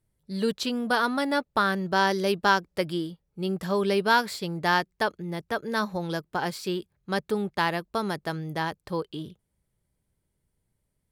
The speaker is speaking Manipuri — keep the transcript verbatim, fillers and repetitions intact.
ꯂꯨꯆꯤꯡꯕ ꯑꯃꯅ ꯄꯥꯟꯕ ꯂꯩꯕꯥꯛꯇꯒꯤ ꯅꯤꯡꯊꯧ ꯂꯩꯕꯥꯛꯁꯤꯡꯗ ꯇꯞꯅ ꯇꯞꯅ ꯍꯣꯡꯂꯛꯄ ꯑꯁꯤ ꯃꯇꯨꯡ ꯇꯥꯔꯛꯄ ꯃꯇꯝꯗ ꯊꯣꯛꯏ꯫